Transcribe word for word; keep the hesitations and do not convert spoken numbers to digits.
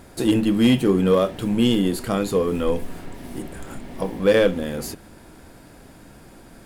The individual, you know, to me is kind of, you know, awareness.